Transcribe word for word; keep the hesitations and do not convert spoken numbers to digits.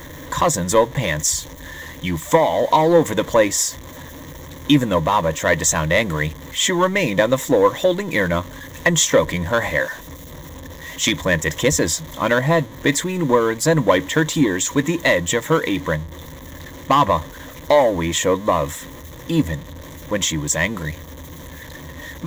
cousin's old pants. You fall all over the place." Even though Baba tried to sound angry, she remained on the floor holding Irna and stroking her hair. She planted kisses on her head between words and wiped her tears with the edge of her apron. Baba always showed love, even when she was angry.